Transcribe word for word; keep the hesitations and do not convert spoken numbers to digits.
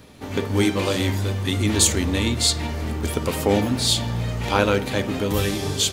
But we believe that the industry needs, with the performance, payload capability,